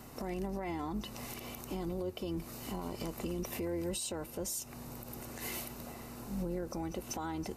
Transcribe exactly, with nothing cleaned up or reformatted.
brain around and looking uh, at the inferior surface, we are going to find